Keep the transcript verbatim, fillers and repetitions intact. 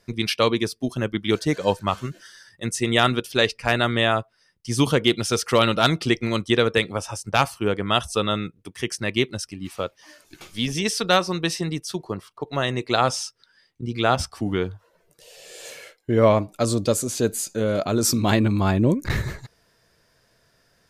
irgendwie ein staubiges Buch in der Bibliothek aufmachen. In zehn Jahren wird vielleicht keiner mehr die Suchergebnisse scrollen und anklicken und jeder wird denken, was hast du denn da früher gemacht, sondern du kriegst ein Ergebnis geliefert. Wie siehst du da so ein bisschen die Zukunft? Guck mal in die Glas, in die Glaskugel. Ja, also das ist jetzt äh, alles meine Meinung.